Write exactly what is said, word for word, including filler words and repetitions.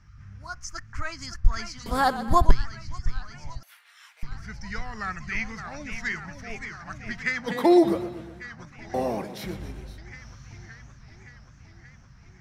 What's the craziest place you've had whoopee? fifty-yard line of the Eagles home field before I became a cougar. Oh, the cheerleaders.